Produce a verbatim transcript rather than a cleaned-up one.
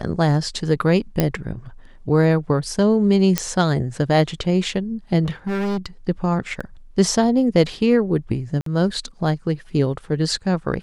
and last to the great bedroom, where were so many signs of agitation and hurried departure, deciding that here would be the most likely field for discovery.